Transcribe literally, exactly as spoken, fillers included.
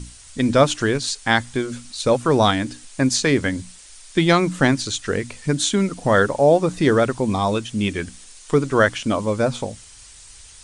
Industrious, active, self-reliant, and saving, the young Francis Drake had soon acquired all the theoretical knowledge needed for the direction of a vessel.